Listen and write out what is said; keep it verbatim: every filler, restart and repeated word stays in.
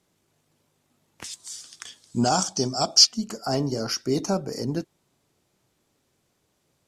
Nach dem Abstieg ein Jahr später beendete